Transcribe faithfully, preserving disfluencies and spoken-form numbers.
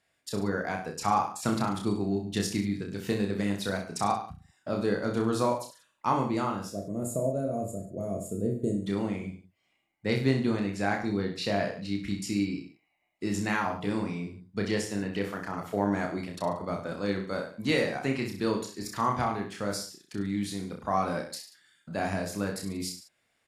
to where at the top, sometimes Google will just give you the definitive answer at the top of their of the results. I'm gonna be honest, like when I saw that, I was like, wow, so they've been doing they've been doing exactly what Chat G P T is now doing, but just in a different kind of format. We can talk about that later. But yeah, I think it's built, it's compounded trust through using the product that has led to me